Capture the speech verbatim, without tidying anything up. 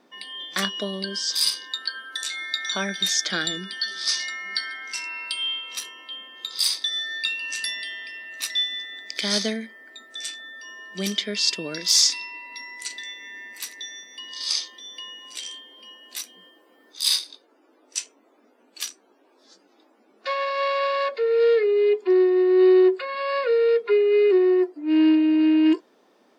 apples, harvest time. Gather winter stores.